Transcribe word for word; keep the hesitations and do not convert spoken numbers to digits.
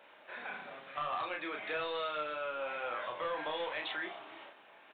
Uh, I'm going to do a Della, a barrel bowl entry.